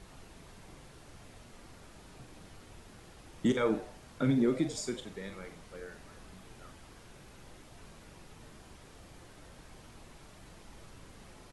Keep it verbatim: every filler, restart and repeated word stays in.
Yeah, I mean, Jokic is such a bandwagon player, in my opinion, though.